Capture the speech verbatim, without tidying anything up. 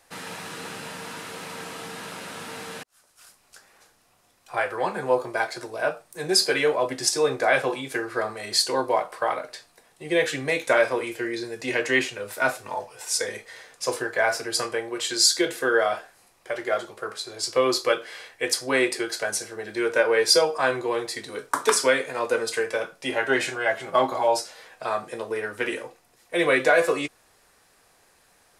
Hi everyone, and welcome back to the lab. In this video I'll be distilling diethyl ether from a store-bought product. You can actually make diethyl ether using the dehydration of ethanol with, say, sulfuric acid or something, which is good for uh, pedagogical purposes, I suppose, but it's way too expensive for me to do it that way, so I'm going to do it this way, and I'll demonstrate that dehydration reaction of alcohols um, in a later video. Anyway, diethyl ether